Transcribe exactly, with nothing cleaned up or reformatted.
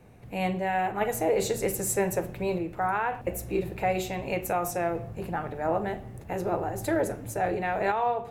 And uh, like I said, it's just it's a sense of community pride. It's beautification. It's also economic development as well as tourism. So, you know, it all